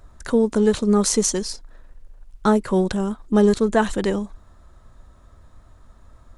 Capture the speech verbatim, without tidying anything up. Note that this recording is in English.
called the little Narcissus. I called her my little Daffodil.